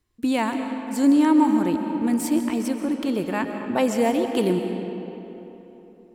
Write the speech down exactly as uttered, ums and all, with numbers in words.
बिया जुनिया महरै मोनसे आइजोफोर गेलेग्रा बायजोआरि गेलेमु।